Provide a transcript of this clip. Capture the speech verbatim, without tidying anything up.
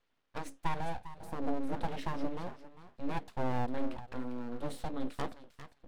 installer, enfin donc vous téléchargement, mettre euh, Minecraft, un dossier Minecraft,